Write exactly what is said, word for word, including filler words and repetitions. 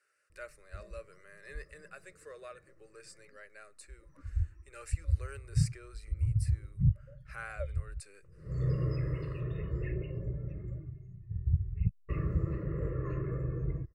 Definitely. I love it, man. And, and I think for a lot of people listening right now, too, you know, if you learn the skills you need to have in order to...